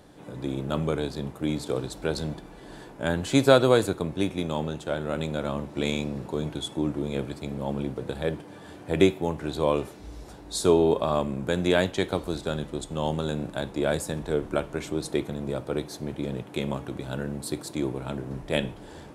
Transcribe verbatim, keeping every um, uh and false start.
the number has increased or is present. And she's otherwise a completely normal child, running around, playing, going to school, doing everything normally, but the head headache won't resolve. So um, when the eye checkup was done, it was normal, and at the eye center, blood pressure was taken in the upper extremity and it came out to be one hundred sixty over one hundred ten.